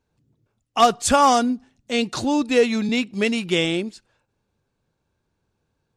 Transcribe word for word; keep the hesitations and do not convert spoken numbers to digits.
a ton include their unique mini games,